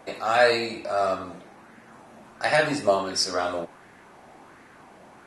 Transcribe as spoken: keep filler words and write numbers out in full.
I um, I have these moments around the